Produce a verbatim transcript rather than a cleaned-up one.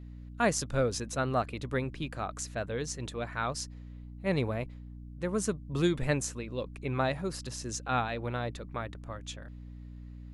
I suppose it's unlucky to bring peacock's feathers into a house. Anyway, there was a blue pencil-y look in my hostess's eye when I took my departure.